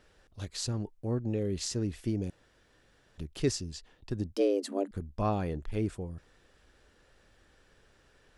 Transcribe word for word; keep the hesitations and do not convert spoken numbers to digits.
like some ordinary silly female, to kisses, to the deeds one could buy and pay for.